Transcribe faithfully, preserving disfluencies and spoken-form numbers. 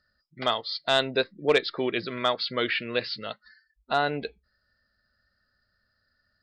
mouse, and the, what it's called is a mouse motion listener. And